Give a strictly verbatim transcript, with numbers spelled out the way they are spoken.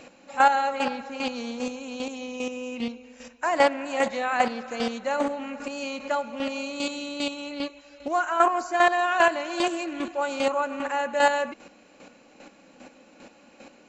بحار الفيل ألم يجعل كيدهم في تضليل وأرسل عليهم طيرا أبابيل